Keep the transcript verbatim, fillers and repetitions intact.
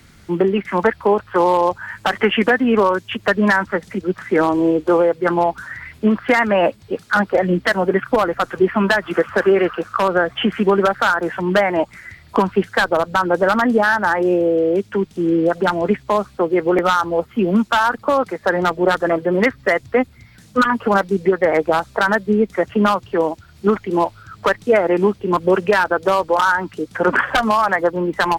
un bellissimo percorso partecipativo cittadinanza e istituzioni, dove abbiamo insieme anche all'interno delle scuole fatto dei sondaggi per sapere che cosa ci si voleva fare su un bene confiscato alla banda della Magliana, e, e tutti abbiamo risposto che volevamo sì un parco che è stato inaugurato nel duemilasette, ma anche una biblioteca. Strana a dirsi, a Finocchio, l'ultimo quartiere, l'ultima borgata dopo anche Torre della Monaca, quindi siamo